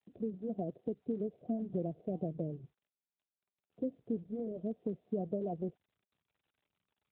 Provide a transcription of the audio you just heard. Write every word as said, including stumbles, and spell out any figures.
plaisir à accepter l'offrande de la foi d'Abel. Qu'est-ce que Dieu aurait fait si Abel avait